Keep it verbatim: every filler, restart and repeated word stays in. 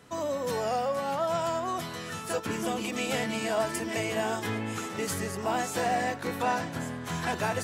So please don't give me any ultimatum. This is my sacrifice. I gotta